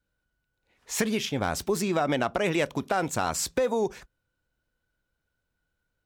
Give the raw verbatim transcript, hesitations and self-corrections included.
Srdečne vás pozývame na prehliadku tanca a spevu